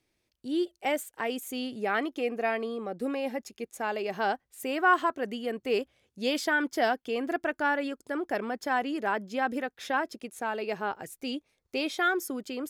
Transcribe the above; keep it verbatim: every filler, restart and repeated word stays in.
ई.एस्.ऐ.सी.यानि केन्द्राणि मधुमेह चिकित्सालयः सेवाः प्रदीयन्ते, येषां च केन्द्रप्रकारयुक्तं कर्मचारी राज्याभिरक्षा चिकित्सालयः अस्ति, तेषां सूचीं स्थापय।